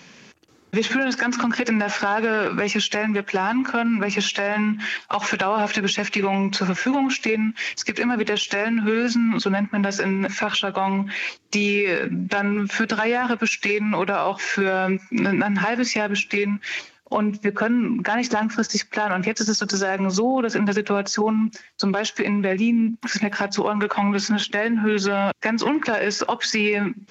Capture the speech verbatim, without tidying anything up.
Wir spüren es ganz konkret in der Frage, welche Stellen wir planen können, welche Stellen auch für dauerhafte Beschäftigung zur Verfügung stehen. Es gibt immer wieder Stellenhülsen, so nennt man das in Fachjargon, die dann für drei Jahre bestehen oder auch für ein halbes Jahr bestehen. Und wir können gar nicht langfristig planen. Und jetzt ist es sozusagen so, dass in der Situation, zum Beispiel in Berlin, das ist mir gerade zu Ohren gekommen, dass eine Stellenhülse ganz unklar ist, ob sie